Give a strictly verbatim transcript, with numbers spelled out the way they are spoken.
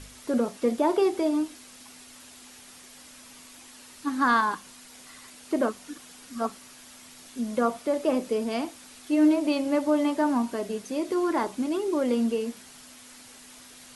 तो डॉक्टर क्या कहते हैं? हाँ, तो डॉक्टर डॉक डॉक्टर कहते हैं कि उन्हें दिन में बोलने का मौका दीजिए, तो वो रात में नहीं बोलेंगे।